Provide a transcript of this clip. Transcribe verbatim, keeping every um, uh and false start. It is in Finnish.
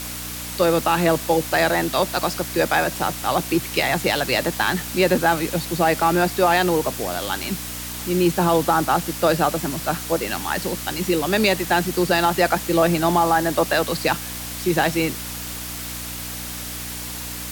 toivotaan helppoutta ja rentoutta, koska työpäivät saattaa olla pitkiä ja siellä vietetään, vietetään joskus aikaa myös työajan ulkopuolella, niin, niin niistä halutaan taas sit toisaalta semmoista kodinomaisuutta. Niin silloin me mietitään sit usein asiakastiloihin omanlainen toteutus ja sisäisiin